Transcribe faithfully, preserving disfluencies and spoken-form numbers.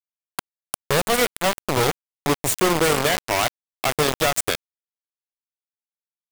Never get comfortable with the still wearing that part until adjusted.